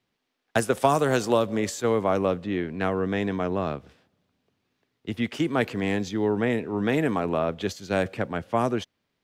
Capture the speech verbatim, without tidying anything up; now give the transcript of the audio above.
As the Father has loved me, so have I loved you. Now remain in my love. If you keep my commands, you will remain, remain in my love, just as I have kept my Father's